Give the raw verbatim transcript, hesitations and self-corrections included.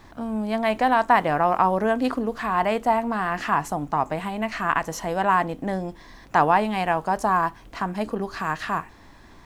ยังไงก็แล้วแต่เดี๋ยวเราเอาเรื่องที่คุณลูกค้าได้แจ้งมาค่ะส่งต่อไปให้นะคะอาจจะใช้เวลานิดนึงแต่ว่ายังไงเราก็จะทำให้คุณลูกค้าค่ะ